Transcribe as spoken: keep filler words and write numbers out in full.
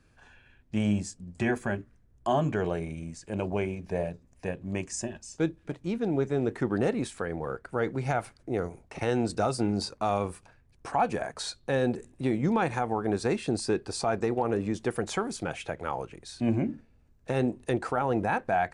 these different underlays in a way that that makes sense. But but even within the Kubernetes framework, right, we have, you know, tens, dozens of projects, and you you might have organizations that decide they want to use different service mesh technologies. Mm-hmm. And and corralling that back